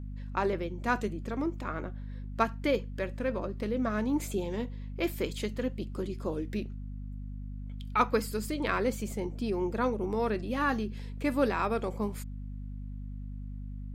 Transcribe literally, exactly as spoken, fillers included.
Alle ventate di tramontana batté per tre volte le mani insieme e fece tre piccoli colpi. A questo segnale si sentì un gran rumore di ali che volavano con